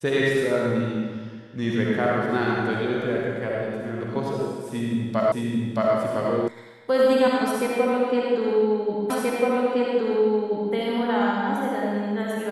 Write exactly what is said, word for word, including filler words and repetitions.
extras ni, ni recargos, nada. Entonces yo tendría que quedar gestionando cosas sin pagar, sin pagar, sin pagar. Pues digamos que por lo que tú, que por lo que tú te demorabas